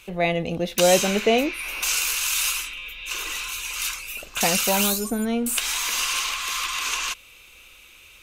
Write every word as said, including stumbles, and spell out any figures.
random English words on the thing. Transformers or something.